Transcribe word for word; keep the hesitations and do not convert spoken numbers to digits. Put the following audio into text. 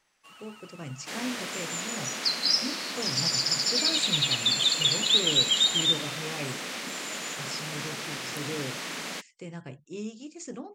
動くことがに近いんだけれども、もっとなんかタップダンスみたいな、すごくスピードが速い足の動きをする。で、なんかイギリス、ロン